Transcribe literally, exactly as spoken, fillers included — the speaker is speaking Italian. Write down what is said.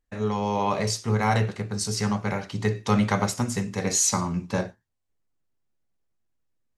poterlo esplorare perché penso sia un'opera architettonica abbastanza interessante.